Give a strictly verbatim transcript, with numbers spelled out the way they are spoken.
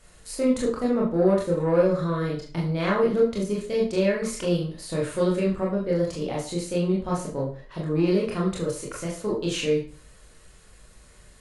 soon took them aboard the Royal Hind, and now it looked as if their daring scheme, so full of improbability as to seem impossible, had really come to a successful issue.